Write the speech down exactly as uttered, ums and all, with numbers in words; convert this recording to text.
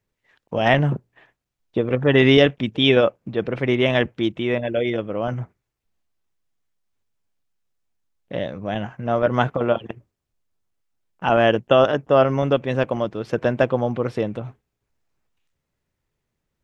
Bueno, yo preferiría el pitido. Yo preferiría en el pitido en el oído, pero bueno. Eh, bueno, no ver más colores. A ver, to- todo el mundo piensa como tú, setenta como un por ciento.